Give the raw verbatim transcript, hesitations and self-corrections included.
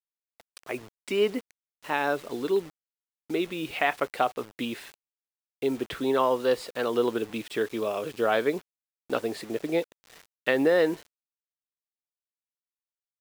I did have a little, maybe half a cup of beef in between all of this, and a little bit of beef jerky while I was driving. Nothing significant. And then